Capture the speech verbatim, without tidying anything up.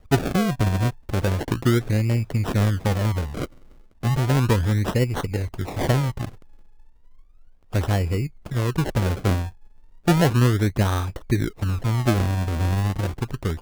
Good and unconcerned for others. I'm the one that has dedicated to society. But I hate all this person who has no regard to anything beyond the own justification.